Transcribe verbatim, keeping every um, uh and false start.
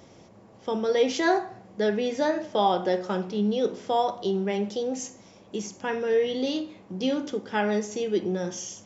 For Malaysia the reason for the continued fall in rankings is primarily due to currency weakness